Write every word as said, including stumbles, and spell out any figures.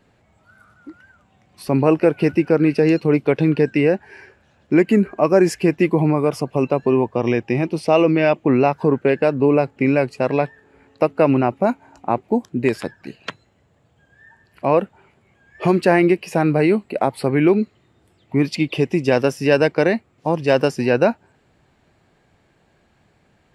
संभल कर खेती करनी चाहिए। थोड़ी कठिन खेती है, लेकिन अगर इस खेती को हम अगर सफलतापूर्वक कर लेते हैं तो सालों में आपको लाखों रुपए का, दो लाख तीन लाख चार लाख तक का मुनाफा आपको दे सकती है। और हम चाहेंगे किसान भाइयों कि आप सभी लोग मिर्च की खेती ज़्यादा से ज़्यादा करें और ज़्यादा से ज़्यादा